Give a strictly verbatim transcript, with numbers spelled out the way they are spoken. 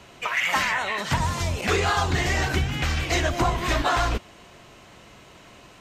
We all live in a Pokemon